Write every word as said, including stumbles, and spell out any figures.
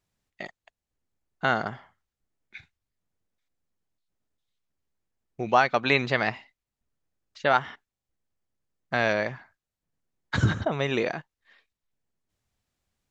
อ่าหมู่บ้านกอบลินใช่ไหมใช่ปะเออไม่เหลือ